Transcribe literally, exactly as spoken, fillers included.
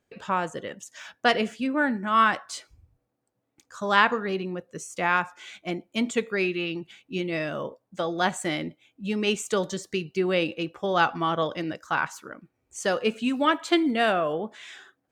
positives. But if you are not collaborating with the staff and integrating, you know, the lesson, you may still just be doing a pull-out model in the classroom. So if you want to know